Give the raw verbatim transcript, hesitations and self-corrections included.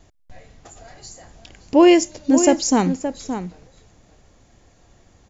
поезд на сапсан